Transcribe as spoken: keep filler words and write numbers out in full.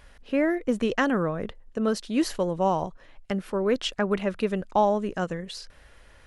Here is the aneroid, the most useful of all, and for which I would have given all the others.